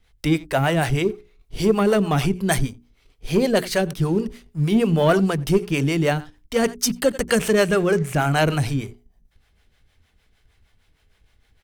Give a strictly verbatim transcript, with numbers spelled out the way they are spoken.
ते काय आहे हे मला माहीत नाही हे लक्षात घेऊन मी मॉलमध्ये केलेल्या त्या चिकट कचऱ्याजवळ जाणार नाहीये.